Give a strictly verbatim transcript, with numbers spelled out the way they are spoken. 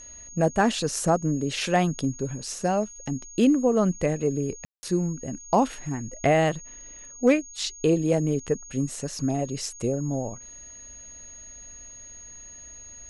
Natasha suddenly shrank into herself and involuntarily assumed an offhand air, which alienated Princess Mary still more.